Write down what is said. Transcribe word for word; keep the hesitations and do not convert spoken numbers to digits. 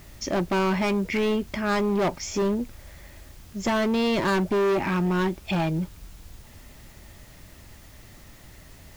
about Henry Tan Yoke Singh, Zainal Abidin Ahmad, and